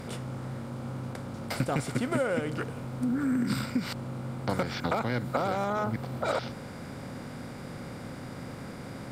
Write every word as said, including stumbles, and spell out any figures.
Putain, c'est qui bug. Non mais c'est incroyable. Ah, ah.